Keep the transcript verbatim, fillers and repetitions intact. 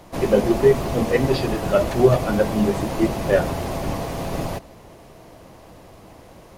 Pädagogik und englische Literatur an der Universität Bern.